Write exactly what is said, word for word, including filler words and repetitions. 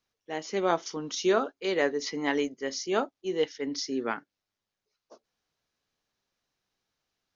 La seva funció era de senyalització i defensiva.